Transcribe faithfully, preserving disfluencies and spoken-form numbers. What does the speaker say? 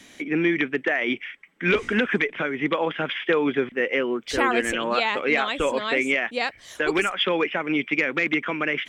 the mood of the day. Look, look a bit posy, but also have stills of the ill children Charity, and all that yeah, sort of, yeah, nice, sort of nice. thing. Yeah. Yep. So well, we're not sure which avenue to go. Maybe a combination